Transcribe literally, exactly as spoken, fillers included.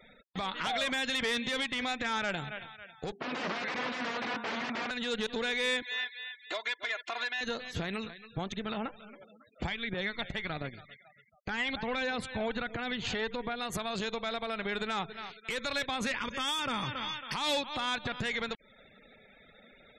अगले मैच लिए बेनती है भी टीमां तैयार रहना जो जितू रह गए क्योंकि पचहत्तर के मैच फाइनल पहुंच गए है ना फाइनल ही रहेगा इकट्ठे करा देंगे टाइम थोड़ा जा स्कोच रखना भी छे तो पहला सवा छे तो पहला पहला निबेड़ देना इधरले पासे अवतार हाउ तार चट्ठे के